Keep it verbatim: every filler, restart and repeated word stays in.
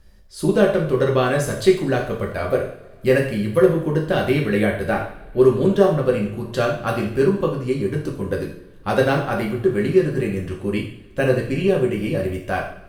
சூதாட்டம் தொடர்பான சர்ச்சைக்குள்ளாக்கப்பட்ட அவர், எனக்கு இவ்வளவு கொடுத்த அதே விளையாட்டுதான் ஒரு மூன்றாம் நபரின் கூற்றால் அதில் பெரும் பகுதியை எடுத்துக் கொண்டது, அதனால் அதை விட்டு வெளியேறுகிறேன் என்று கூறி தனது பிரியாவிடையை அறிவித்தார்.